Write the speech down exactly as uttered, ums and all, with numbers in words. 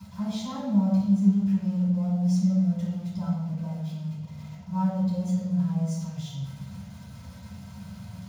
I shall not easily prevail upon Miss Milner to leave town at Whitehall, while it is in the highest fashion.